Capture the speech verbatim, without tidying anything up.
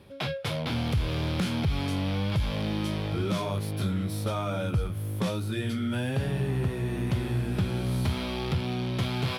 Lost inside a fuzzy maze.